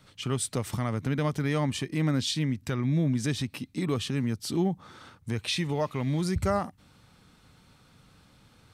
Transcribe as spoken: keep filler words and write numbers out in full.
שלא עשו את ההבחנה. ותמיד אמרתי ליורם שאם אנשים יתעלמו מזה שכאילו השירים יצאו, ויקשיבו רק למוזיקה,